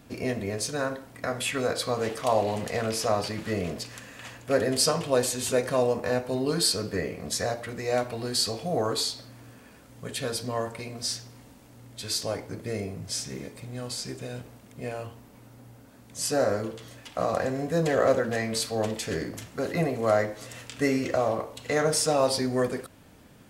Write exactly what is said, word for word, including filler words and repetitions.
the Indians, and I'm, I'm sure that's why they call them Anasazi beans. But in some places they call them Appaloosa beans, after the Appaloosa horse, which has markings just like the beans. See it? Can y'all see that? Yeah. So, uh, and then there are other names for them too. But anyway, the uh, Anasazi were the